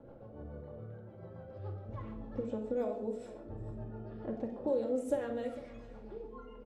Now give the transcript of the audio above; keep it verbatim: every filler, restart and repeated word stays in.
Dużo wrogów. Atakują zamek.